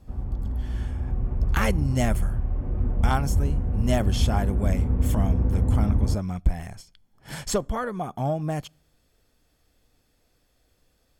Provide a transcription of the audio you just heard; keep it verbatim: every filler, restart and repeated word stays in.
I never, honestly, never shied away from the chronicles of my past. So part of my own match